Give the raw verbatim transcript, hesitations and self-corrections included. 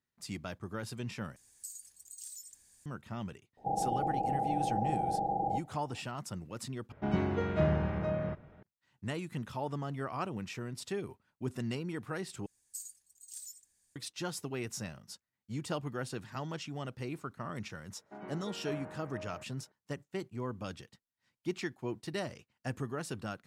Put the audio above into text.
To you by Progressive Insurance. Or comedy, celebrity interviews, or news, you call the shots on what's in your... Now you can call them on your auto insurance too with the Name Your Price tool. It's just the way it sounds. You tell Progressive how much you want to pay for car insurance, and they'll show you coverage options that fit your budget. Get your quote today at Progressive dot